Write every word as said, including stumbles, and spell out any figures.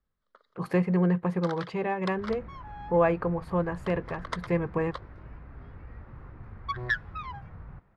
¿Ustedes tienen un espacio como cochera grande o hay como zonas cercas que ustedes me pueden...